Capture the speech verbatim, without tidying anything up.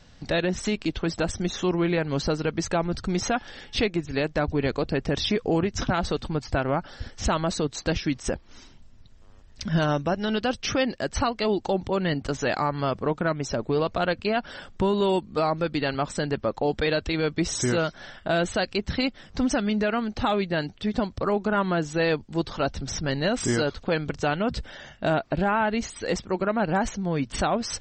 ინტერესი კითხვის დასმის სურვილი ან მოსაზრების გამოთქმისა შეგიძლიათ დაგვირეკოთ ეთერში ორი ცხრაას ოთხმოცდარვა სამას ოცდაშვიდზე. ბატონო და ჩვენ ცალკეულ კომპონენტზე ამ პროგრამისა გველაპარაკია. ბოლო ამბებიდან მახსენდება კოოპერატივების საკითხი, თუმცა მინდა რომ თავიდან თვითონ პროგრამაზე ვუთხრათ მსმენელს, თქვენ ბრძანოთ, რა არის ეს პროგრამა, რას მოიცავს